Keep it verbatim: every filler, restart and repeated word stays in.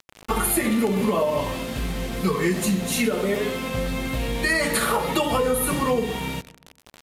학생 이놈들아, 너의 진실함에 내 감동하였으므로